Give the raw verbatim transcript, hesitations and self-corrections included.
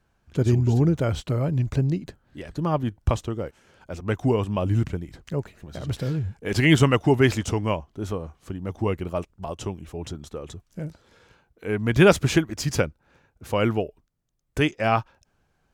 Så det er en måne, der er større end en planet? Ja, det har vi et par stykker af. Altså, Merkur er også en meget lille planet. Okay, kan man sige. Ja, men stadig. Æ, til gengæld så er Merkur væsentligt tungere. Det er så, fordi Merkur er generelt meget tung i forhold til den størrelse. Ja. Æ, men det, der er specielt ved Titan, for alvor, det er,